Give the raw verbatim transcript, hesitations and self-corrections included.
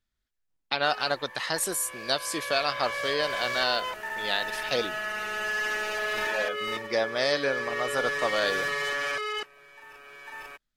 انا انا كنت حاسس نفسي فعلا حرفيا انا يعني في حلم، من جمال المناظر الطبيعية.